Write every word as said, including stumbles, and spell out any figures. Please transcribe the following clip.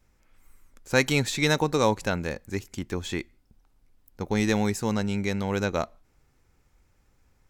最近不思議なことが起きたんで、ぜひ聞いてほしい。どこにでもいそうな人間の俺だが、